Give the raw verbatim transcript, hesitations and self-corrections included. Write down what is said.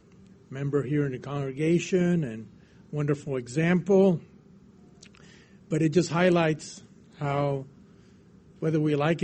member here in the congregation and wonderful example. But it just highlights how, whether we like